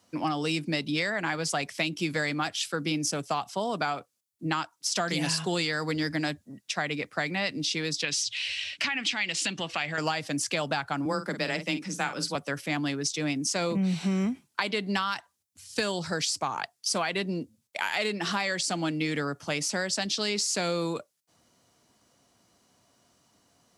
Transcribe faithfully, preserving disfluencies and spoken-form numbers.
didn't want to leave mid-year. And I was like, thank you very much for being so thoughtful about not starting yeah. a school year when you're going to try to get pregnant. And she was just kind of trying to simplify her life and scale back on work a bit, I think, because that was what their family was doing. So mm-hmm. I did not fill her spot. So I didn't, I didn't hire someone new to replace her essentially. So